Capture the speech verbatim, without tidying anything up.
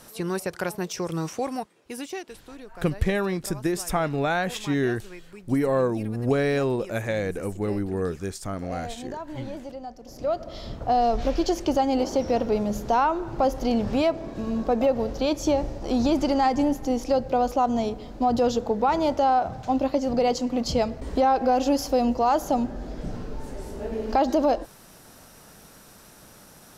носят красно-черную форму, изучают историю. Comparing to this time last year, we are well ahead of where we were this time last year. Недавно ездили на турслет, практически заняли все первые места по стрельбе, по бегу третье. Ездили на одиннадцатый слет православной молодежи Кубани, это он проходил в Горячем Ключе. Я горжусь своим классом. Каждого